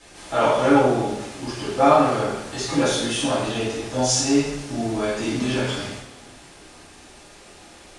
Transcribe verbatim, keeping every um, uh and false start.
Alors là où, où je te parle, est-ce que la solution a déjà été pensée ou a été déjà créée?